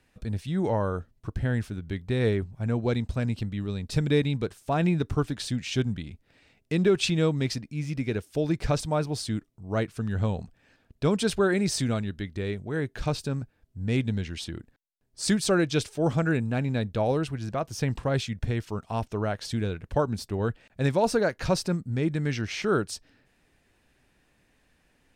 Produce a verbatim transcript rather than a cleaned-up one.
And if you are preparing for the big day, I know wedding planning can be really intimidating, but finding the perfect suit shouldn't be. Indochino makes it easy to get a fully customizable suit right from your home. Don't just wear any suit on your big day, wear a custom made-to-measure suit. Suits start at just four hundred ninety-nine dollars, which is about the same price you'd pay for an off-the-rack suit at a department store. And they've also got custom made-to-measure shirts.